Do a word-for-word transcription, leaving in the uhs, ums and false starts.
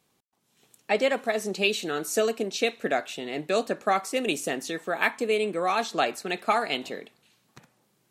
I did a presentation on silicon chip production and built a proximity sensor for activating garage lights when a car entered.